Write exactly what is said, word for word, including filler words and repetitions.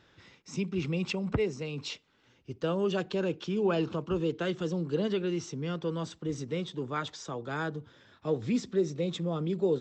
simplesmente é um presente. Então eu já quero aqui, Wellington, aproveitar e fazer um grande agradecimento ao nosso presidente do Vasco Salgado, ao vice-presidente, meu amigo